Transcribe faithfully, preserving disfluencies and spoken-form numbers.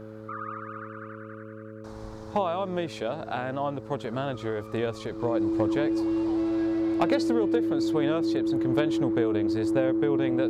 Hi, I'm Misha and I'm the project manager of the Earthship Brighton project. I guess the real difference between Earthships and conventional buildings is they're a building that